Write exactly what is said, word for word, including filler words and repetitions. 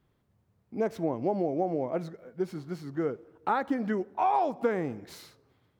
Next one, one more, one more. I just this is this is good. I can do all things